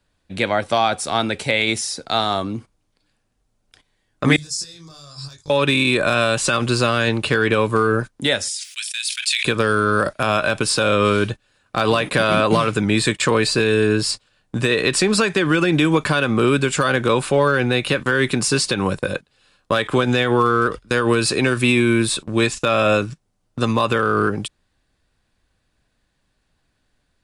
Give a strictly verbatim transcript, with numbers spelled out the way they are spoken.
give our thoughts on the case. Um, I mean, the same uh, high quality uh, sound design carried over. Yes, with this particular uh, episode. I like uh, a lot of the music choices. The, it seems like they really knew what kind of mood they're trying to go for, and they kept very consistent with it. Like when there were there was interviews with uh, the mother.